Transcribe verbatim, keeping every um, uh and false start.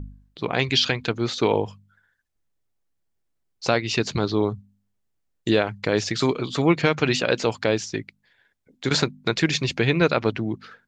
So eingeschränkter wirst du auch, sage ich jetzt mal so, ja, geistig, so, sowohl körperlich als auch geistig. Du bist natürlich nicht behindert, aber du